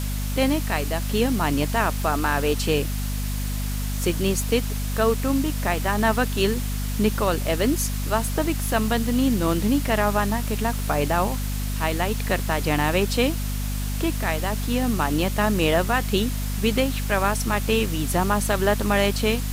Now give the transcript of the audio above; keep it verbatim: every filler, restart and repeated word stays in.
તેને કાયદાકીય માન્યતા આપવામાં આવે છે. સિડની સ્થિત કૌટુંબિક કાયદાના વકીલ નિકોલ એવન્સ વાસ્તવિક સંબંધની નોંધણી કરાવવાના કેટલાક ફાયદાઓ હાઇલાઇટ કરતા જણાવે છે કે કાયદાકીય માન્યતા મેળવવાથી વિદેશ પ્રવાસ માટે વિઝામાં સવલત મળે છે,